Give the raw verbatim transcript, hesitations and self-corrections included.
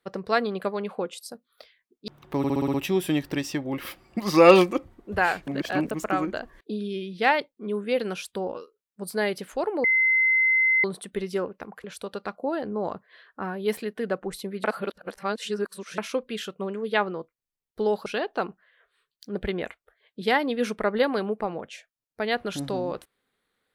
в этом плане никого не хочется. И... Получилось у них Трейси Вульф. Жажда. Да, это правда. И я не уверена, что, вот знаете, формулу полностью переделывать там или что-то такое, но а, если ты, допустим, видишь, хорошо пишет, но у него явно вот плохо же этом, например, я не вижу проблемы ему помочь. Понятно, что